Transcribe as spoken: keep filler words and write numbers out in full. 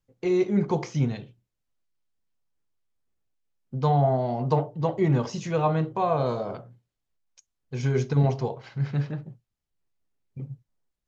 et une coccinelle dans, dans, dans une heure. Si tu ne les ramènes pas, euh, je, je te mange toi.